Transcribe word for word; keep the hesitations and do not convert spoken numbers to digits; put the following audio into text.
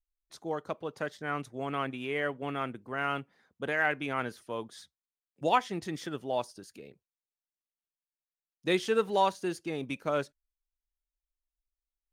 score a couple of touchdowns, one on the air, one on the ground. But I gotta be honest, folks, Washington should have lost this game. They should have lost this game because